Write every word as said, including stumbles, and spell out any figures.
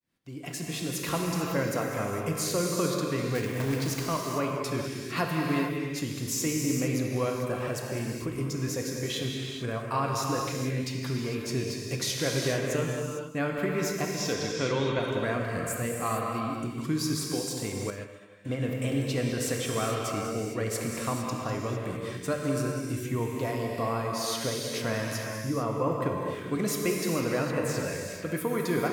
The exhibition that's coming to the Ferenczak Gallery, it's so close to being ready, and we just can't wait to have you in so you can see the amazing work that has been put into this exhibition with our artist-led, community-created extravaganza. Now, in previous episodes, you've heard all about the Roundheads. They are the inclusive sports team where men of any gender, sexuality or race can come to play rugby. So that means that if you're gay, bi, straight, trans, you are welcome. We're going to speak to one of the Roundheads today. But before we do,